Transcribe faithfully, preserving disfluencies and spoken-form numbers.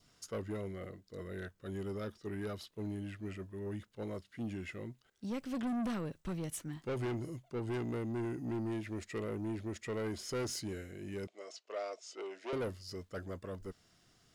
stawione, tak jak pani redaktor i ja wspomnieliśmy, że było ich ponad pięćdziesiąt. Jak wyglądały, powiedzmy? Powiem, powiemy, my, my mieliśmy wczoraj, mieliśmy wczoraj sesję. Jedna z prac, wiele tak naprawdę